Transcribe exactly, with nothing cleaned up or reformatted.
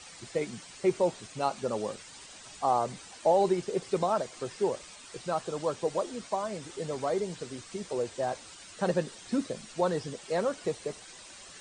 Satan, hey folks, it's not going to work. Um, all of these, it's demonic for sure. It's not going to work. But what you find in the writings of these people is that kind of an, two things. One is an anarchistic